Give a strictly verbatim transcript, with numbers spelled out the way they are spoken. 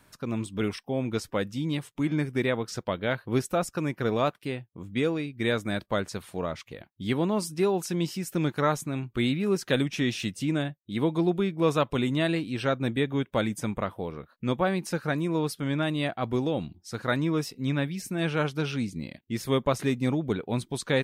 с брюшком господине в пыльных дырявых сапогах, в истасканной крылатке, в белой, грязной от пальцев фуражке. Его нос сделался мясистым и красным, появилась колючая щетина, его голубые глаза полиняли и жадно бегают по лицам прохожих. Но память сохранила воспоминания о былом, сохранилась ненавистная жажда жизни, и свой последний рубль он спускает